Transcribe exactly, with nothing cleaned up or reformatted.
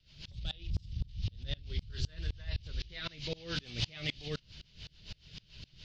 space, and then we presented that to the county board, and the county board